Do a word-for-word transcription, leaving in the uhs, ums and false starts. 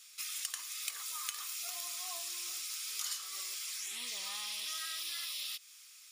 Ini guys.